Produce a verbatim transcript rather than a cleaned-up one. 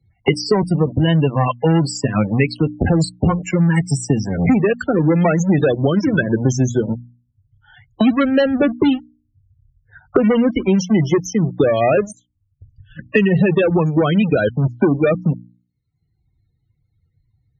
It's sort of a blend of our old sound mixed with post-punk dramaticism. Hey, that kind of reminds me of that Wonderland episode. You remember the, the one with the ancient Egyptian gods? And it had that one whiny guy from Phil Ruffin.